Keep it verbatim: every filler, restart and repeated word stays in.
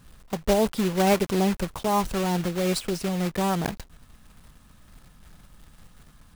A bulky, ragged length of cloth around the waist was the only garment.